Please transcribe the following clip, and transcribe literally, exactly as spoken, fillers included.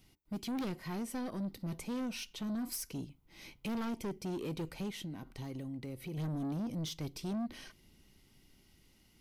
mit Julia Kaiser und Mateusz Czarnowski. Er leitet die Education-Abteilung der Philharmonie in Stettin